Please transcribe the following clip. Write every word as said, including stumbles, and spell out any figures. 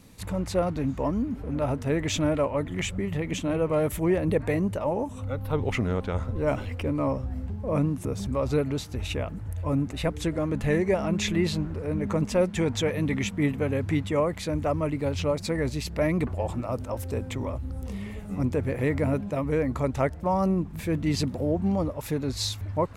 Das Konzert in Bonn und da hat Helge Schneider Orgel gespielt. Helge Schneider war ja früher in der Band auch. Das habe ich auch schon gehört, ja. Ja, genau. Und das war sehr lustig, ja. Und ich habe sogar mit Helge anschließend eine Konzerttour zu Ende gespielt, weil der Pete York, sein damaliger Schlagzeuger, sich das Bein gebrochen hat auf der Tour. Und der Helge hat, da wir in Kontakt waren für diese Proben und auch für das Rock